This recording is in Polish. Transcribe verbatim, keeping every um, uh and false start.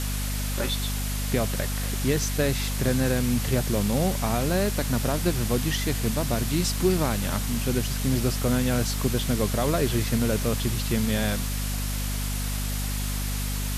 Cześć. Piotrek, jesteś trenerem triatlonu, ale tak naprawdę wywodzisz się chyba bardziej z pływania. Przede wszystkim z doskonalenia skutecznego kraula. Jeżeli się mylę, to oczywiście mnie